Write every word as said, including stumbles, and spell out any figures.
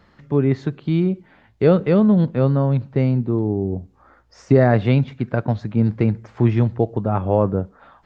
Por isso que eu, eu, não, eu não entendo se é a gente que está conseguindo tem- fugir um pouco da roda